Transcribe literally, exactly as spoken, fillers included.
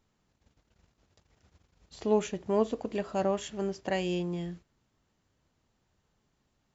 слушать музыку для хорошего настроения